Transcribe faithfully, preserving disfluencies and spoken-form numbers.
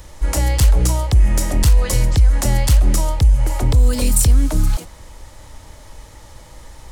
Улетим.